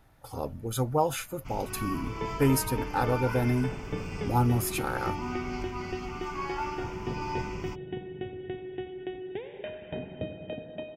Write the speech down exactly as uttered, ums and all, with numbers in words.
Club was a Welsh football team based in Abergavenny, Monmouthshire.